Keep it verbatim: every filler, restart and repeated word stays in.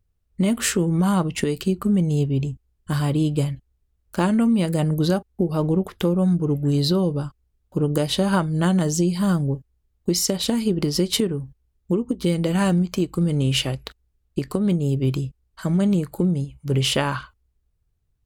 nekushuuma aha bucweka ikumi n'ibiri ahari igana, kandi omuyaga niguza kuhuha gurikutoora omu burugu izooba kuruga shaaha munaana z'eihangwe kuhisa shaaha ibiri z'ekiro gurikugyendera aha miti ikumi n'ishatu, ikumi n'ibiri hamwe n'ikumi buri shaaha.